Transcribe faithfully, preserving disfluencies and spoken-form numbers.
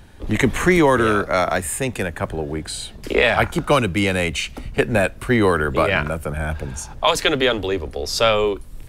You can pre-order, yeah. uh, I think, in a couple of weeks. Yeah. I keep going to B and H, hitting that pre-order button, yeah. nothing happens. Oh, it's going to be unbelievable. So